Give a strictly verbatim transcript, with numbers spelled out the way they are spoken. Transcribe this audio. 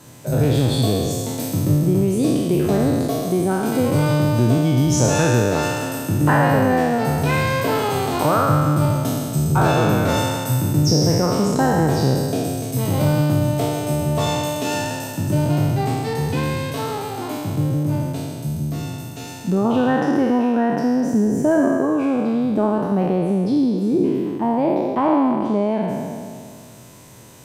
Région Sud-Est. Des musiques, des chroniques, des invités. De midi dix à treize heures. À la bonne heure. Quoi ? À la bonne heure. Sur Fréquence Mistral, bien sûr. Bonjour à toutes et bonjour à tous. Nous sommes aujourd'hui dans votre magazine du midi avec Anne Claire.